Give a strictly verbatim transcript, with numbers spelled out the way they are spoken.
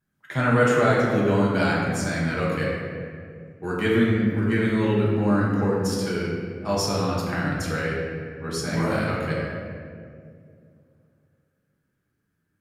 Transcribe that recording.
Kind of retroactively going back and saying that, "Okay, we're giving we're giving a little bit more importance to Elsa and Anna's parents," right? We're saying that, Right. "Okay"